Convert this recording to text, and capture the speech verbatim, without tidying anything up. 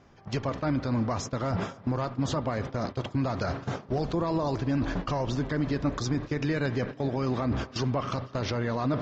департаментінің бастығы Мұрат Мұсабаевты тұтқындады. Ол туралы алдымен Қауіпсіздік комитетінің қызметкерлері деп қол қойылған жұмбақ хатта жарияланып,